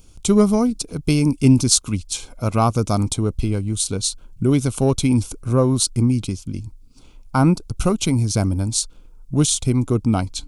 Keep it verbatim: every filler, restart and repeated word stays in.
To avoid being indiscreet, uh, rather than to appear useless, Louis the fourteenth rose immediately, and, approaching His Eminence, wished him good night.